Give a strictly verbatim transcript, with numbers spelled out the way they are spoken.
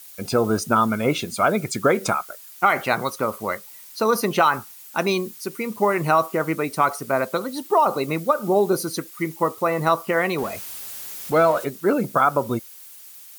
until this nomination. So I think it's a great topic. All right, John, let's go for it. So listen, John, I mean, Supreme Court in healthcare, everybody talks about it, but just broadly, I mean, what role does the Supreme Court play in healthcare anyway? Well, it really probably